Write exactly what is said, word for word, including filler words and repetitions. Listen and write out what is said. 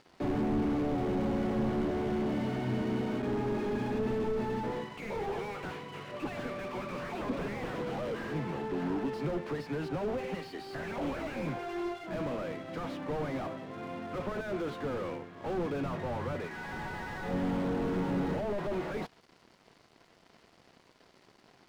No prisoners, no witnesses. And no women. Emily, just growing up. The Fernandez girl, old enough already. All of them face